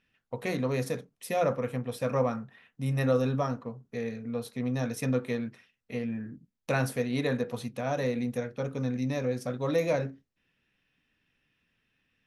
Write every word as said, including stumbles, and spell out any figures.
Ok, lo voy a hacer. Si ahora, por ejemplo, se roban dinero del banco, eh, los criminales, siendo que el, el transferir, el depositar, el interactuar con el dinero es algo legal.